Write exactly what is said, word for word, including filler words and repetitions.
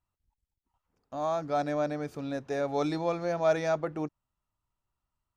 हाँ, गाने वाने में सुन लेते हैं। वॉलीबॉल में हमारे यहाँ पर टूर